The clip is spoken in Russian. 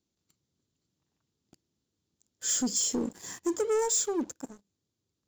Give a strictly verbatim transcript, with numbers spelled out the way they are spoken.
Шучу, это была шутка.